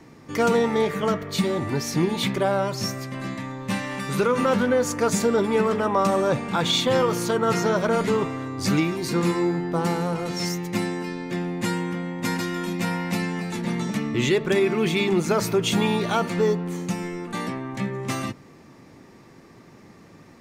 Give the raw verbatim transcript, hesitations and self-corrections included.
Kali mi, chlapče, nesmíš krást. Zrovna dneska jsem měl na mále a šel se na zahradu s lízou pást. Že prej dlužím za stočný a byt,